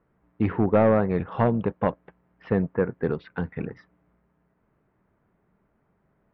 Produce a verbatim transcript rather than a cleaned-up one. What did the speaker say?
y jugaba en el Home Depot Center de Los Ángeles.